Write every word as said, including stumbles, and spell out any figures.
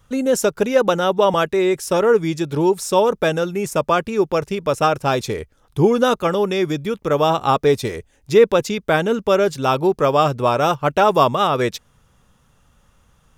ને સક્રિય બનાવવા માટે એક સરળ વીજધ્રુવ સૌર પૅનલની સપાટી ઉપરથી પસાર થાય છે, ધૂળના કણોને વિદ્યુતપ્રવાહ આપે છે, જે પછી પૅનલ પર જ લાગુ પ્રવાહ દ્વારા હટાવવામાં આવે છે.